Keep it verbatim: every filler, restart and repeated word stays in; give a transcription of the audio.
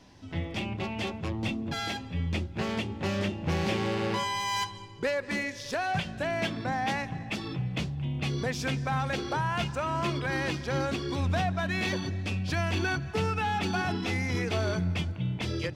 Baby, je t'aimais, mais je ne parlais pas anglais. Je ne pouvais pas dire, je ne pouvais pas dire.